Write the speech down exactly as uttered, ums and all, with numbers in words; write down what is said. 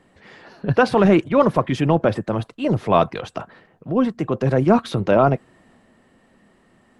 Tässä oli, hei, Jonfa kysyi nopeasti tämmöistä inflaatiosta. Voisitteko tehdä jakson tai ainakin